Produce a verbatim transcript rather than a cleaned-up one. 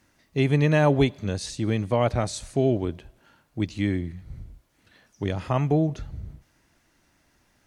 Even in our weakness, you invite us forward with you. We are humbled